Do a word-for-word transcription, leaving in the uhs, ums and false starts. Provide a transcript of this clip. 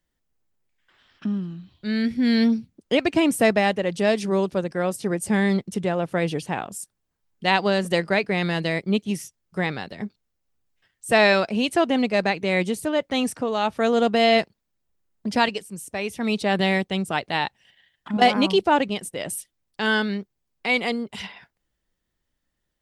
Mm. Mm-hmm. It became so bad that a judge ruled for the girls to return to Della Frazier's house. That was their great-grandmother, Nikki's grandmother. So he told them to go back there just to let things cool off for a little bit and try to get some space from each other, things like that. Oh, but wow. Nikki fought against this. Um, and, and